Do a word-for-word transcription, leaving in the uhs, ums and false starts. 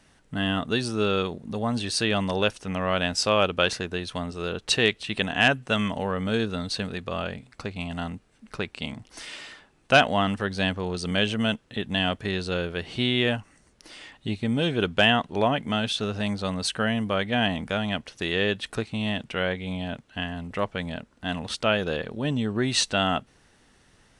Now these are the the ones you see on the left and the right hand side are basically these ones that are ticked. You can add them or remove them simply by clicking and unclicking. That one, for example, was a measurement. It now appears over here. You can move it about like most of the things on the screen by again going up to the edge, clicking it, dragging it and dropping it, and it'll stay there. When you restart